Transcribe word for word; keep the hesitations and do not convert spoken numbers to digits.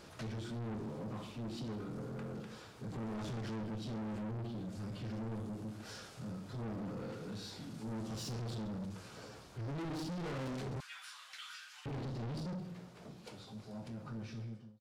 Et je souligne en particulier aussi euh, la collaboration avec Jean Petit et Jean qui, avec qui je joue beaucoup euh, pour euh, notre séance. Je voulais aussi euh, le guitarisme, parce qu'on pourra rappeler après la chirurgie.